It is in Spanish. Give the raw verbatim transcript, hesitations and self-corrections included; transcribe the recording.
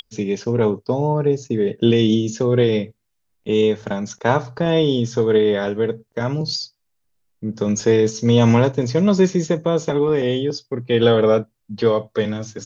investigué sobre autores y ve- leí sobre eh, Franz Kafka y sobre Albert Camus. Entonces me llamó la atención. No sé si sepas algo de ellos, porque la verdad yo apenas